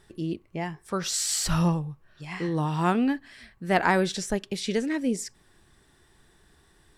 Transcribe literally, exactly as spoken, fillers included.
eat yeah. for so yeah. long that I was just like, if she doesn't have these